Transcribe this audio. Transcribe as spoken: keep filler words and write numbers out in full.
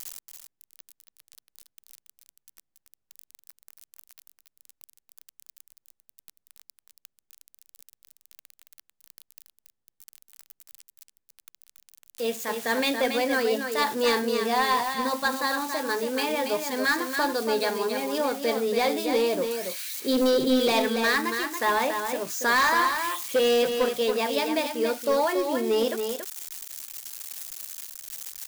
Exactamente, bueno, y esta, mi amiga, no pasaron semana y media, dos semanas, cuando me llamó y me dijo, perdí ya el dinero. Y, mi, y la hermana que estaba destrozada, que porque ella había invertido todo el dinero.